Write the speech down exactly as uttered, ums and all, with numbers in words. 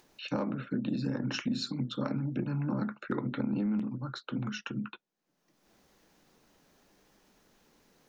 Ich habe für diese Entschließung zu einem Binnenmarkt für Unternehmen und Wachstum gestimmt.